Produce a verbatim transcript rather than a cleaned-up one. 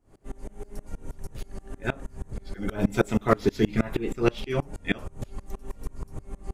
Yep. Just gonna go ahead and set some cards so you can activate Celestial. Yep.